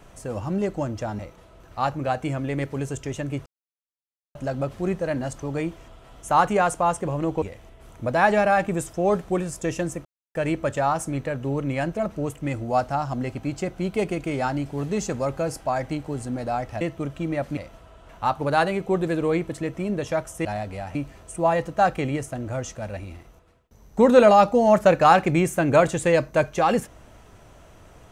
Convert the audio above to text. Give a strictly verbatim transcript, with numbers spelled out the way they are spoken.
से हमले को अंजाम है। आत्मघाती हमले में पुलिस स्टेशन की लगभग पूरी तरह नष्ट हो गई, साथ ही आसपास के भवनों को बताया जा रहा है कि विस्फोट पुलिस स्टेशन से करीब पचास मीटर दूर नियंत्रण पोस्ट में हुआ था। हमले के पीछे पीकेके के यानी कुर्दिश वर्कर्स पार्टी को जिम्मेदार ठहरे तुर्की में अपने आपको बता दें कि कुर्द विद्रोही पिछले तीन दशक से लाया गया है स्वायत्तता के लिए संघर्ष कर रहे हैं। कुर्द लड़ाकों और सरकार के बीच संघर्ष से अब तक चालीस